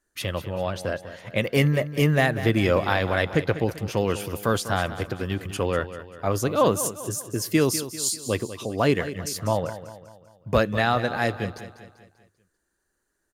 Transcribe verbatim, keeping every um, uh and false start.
channel if you want to watch that. And in in that video, I when I picked up both controllers for the first time, picked up the new controller, I was like, oh, this, this, this feels like lighter and smaller. But now that I've been